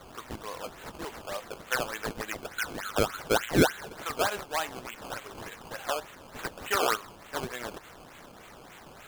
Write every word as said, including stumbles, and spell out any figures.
for people that like to steal stuff, and apparently they're getting the stuff. So that is why you need privacy. It helps secure everything that's